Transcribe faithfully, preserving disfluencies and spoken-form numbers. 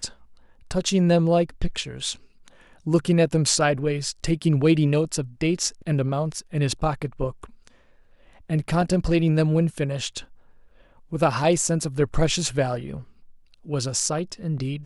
object, touching them like pictures, looking at them sideways, taking weighty notes of dates and amounts in his pocketbook, and contemplating them when finished, with a high sense of their precious value, was a sight indeed.